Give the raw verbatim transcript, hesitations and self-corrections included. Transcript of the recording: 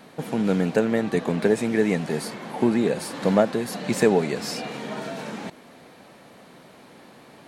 Fundamentalmente con tres ingredientes: judías, tomates y cebollas.